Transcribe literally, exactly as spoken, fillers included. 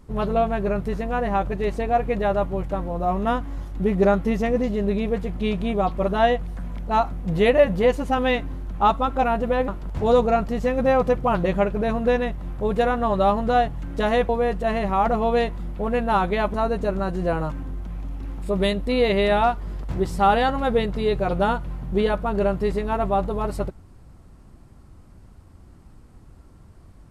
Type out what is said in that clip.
मतलब मैं ग्रंथी ਸਿੰਘਾਂ ਦੇ हक च इसे करके ज़्यादा पोस्टां पाउंदा हुन्ना भी ग्रंथी ਸਿੰਘ ਦੀ जिंदगी विच की की वापरदा है। तां जिहड़े जिस समय आपां घरां च बैठ के उदों ग्रंथी ਸਿੰਘ ਦੇ उत्थे भांडे खड़कदे हुंदे ने, ਉਹ ਵਿਚਾਰਾ ਨਹਾਉਂਦਾ ਹੁੰਦਾ है, चाहे होवे चाहे हाड़ होवे ਉਹਨੇ नहा के अपना ਉਹਦੇ चरनां च जाना। सो बेनती यह आ भी सारिਆਂ ਨੂੰ मैं बेनती ये करदा भी आपां ग्रंथी ਸਿੰਘਾਂ ਦਾ ਵੱਧ ਤੋਂ ਵੱਧ